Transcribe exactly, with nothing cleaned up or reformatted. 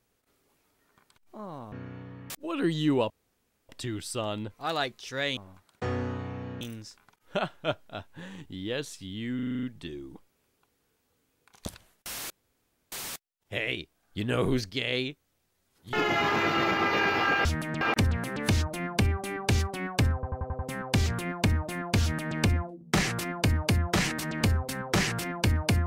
Oh. What are you up to, son? I like trains. Yes, you do. Hey, you know who's gay? You